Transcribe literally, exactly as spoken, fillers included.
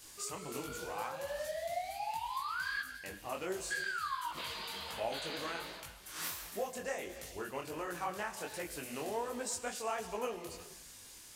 Some balloons rise, and others fall to the ground. Well, today, we're going to learn how NASA takes enormous specialized balloons